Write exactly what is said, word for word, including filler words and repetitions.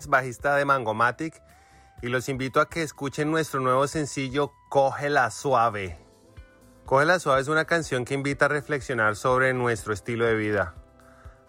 Bajista de Mangomatic, y los invito a que escuchen nuestro nuevo sencillo Cógela Suave. Cógela Suave es una canción que invita a reflexionar sobre nuestro estilo de vida.